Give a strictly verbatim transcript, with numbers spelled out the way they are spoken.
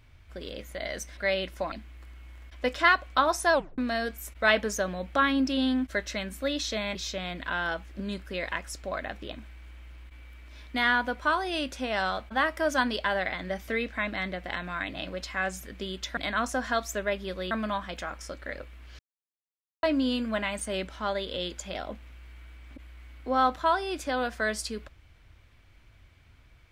nucleases, grade four. The cap also promotes ribosomal binding for translation of nuclear export of the M. Now, the poly A tail, that goes on the other end, the three prime end of the mRNA, which has the term and also helps the regulate terminal hydroxyl group. What do I mean when I say poly A tail? Well, poly A tail refers to